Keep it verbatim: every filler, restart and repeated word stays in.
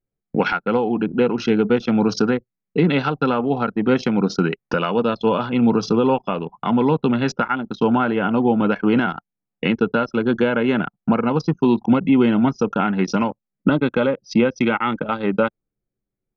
waxa kale oo uu dhigdheer u sheegay beesha mursade in ay hal talaabo u hartay beesha mursade talaabadaas oo ah in mursade loo qaado ama loo tumo heesta calanka Soomaaliya anagoo madaxweynaha inta taas laga gaarayana marnaba si fudud kuma dhiibayna mansabka aan haysano dhanka kale siyaasiga caanka ah ee